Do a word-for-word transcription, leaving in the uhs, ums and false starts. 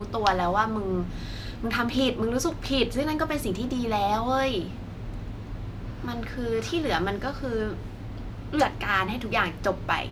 ตัวแล้วว่ามึงมึงทำผิดมึงรู้สึกผิดซึ่งนั่นก็เป็นสิ่งที่ดีแล้วเว้ยมันคือที่เหลือมันก็คือจัดการให้ทุกอย่างจบไป